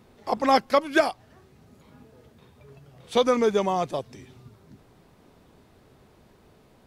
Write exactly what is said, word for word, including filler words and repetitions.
अपना कब्जा सदन में जमात आती है।